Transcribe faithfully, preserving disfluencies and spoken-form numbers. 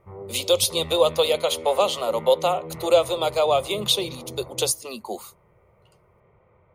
Widocznie była to jakaś poważna robota, która wymagała większej liczby uczestników.